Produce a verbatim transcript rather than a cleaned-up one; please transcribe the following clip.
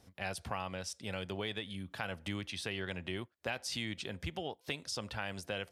as promised, you know, the way that you kind of do what you say you're going to do, that's huge. And people think sometimes that if